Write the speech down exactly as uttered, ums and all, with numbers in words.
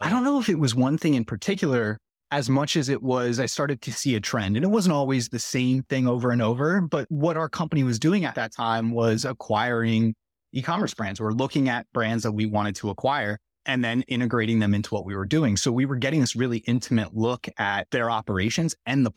I don't know if it was one thing in particular as much as it was, I started to see a trend, and it wasn't always the same thing over and over, but what our company was doing at that time was acquiring e-commerce brands. We're looking at brands that we wanted to acquire and then integrating them into what we were doing. So we were getting this really intimate look at their operations and the